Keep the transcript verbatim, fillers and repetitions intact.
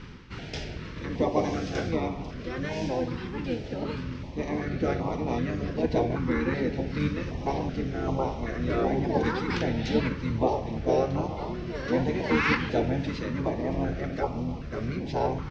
Em cho con em ăn sáng nha. Cho nó ngồi gì chỗ. Thế em em cho anh hỏi thế này nhé, vợ chồng em về đây để thông tin đấy, đăng trên mạng này, nhờ anh em cái chính này chưa được tìm vợ tìm con đó. Em thấy cái câu chuyện chồng em chia sẻ như vậy em em cảm cảm nghĩ sao?